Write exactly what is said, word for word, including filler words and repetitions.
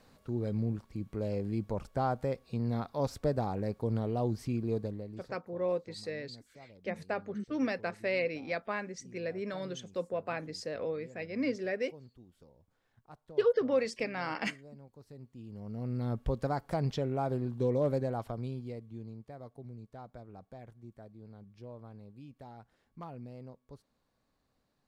multiple riportate in ospedale con l'ausilio delle λύσεις. Αυτά που ρώτησες και αυτά που σου μεταφέρει η απάντηση, δηλαδή είναι όντως αυτό που απάντησε ο ηθαγενής, δηλαδή και ούτε μπορείς και να... Non potrà cancellare il dolore della famiglia e di un'intera comunità per la perdita di una giovane vita, ma almeno